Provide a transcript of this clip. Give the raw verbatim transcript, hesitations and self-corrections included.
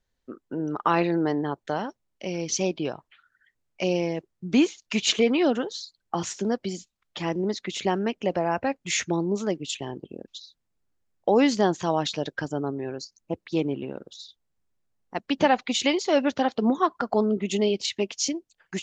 m, Iron Man'in hatta e, şey diyor. E, biz güçleniyoruz. Aslında biz kendimiz güçlenmekle beraber düşmanımızı da güçlendiriyoruz. O yüzden savaşları kazanamıyoruz. Hep yeniliyoruz. Ya bir taraf güçlenirse öbür taraf da muhakkak onun gücüne yetişmek için güç